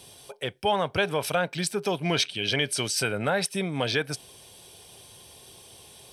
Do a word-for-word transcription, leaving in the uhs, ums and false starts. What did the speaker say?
е по-напред в ранг листата от мъжкия. Жените са от седемнайсети, мъжете